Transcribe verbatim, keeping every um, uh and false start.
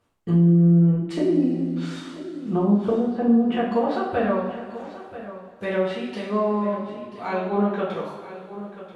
Mm, sí, no suelo hacer muchas cosas, pero, pero sí tengo alguno que otro hobby.